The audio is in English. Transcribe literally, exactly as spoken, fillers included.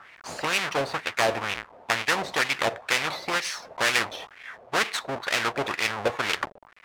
Saint Joseph Academy, and then studied at Canisius College. Both schools are located in Buffalo.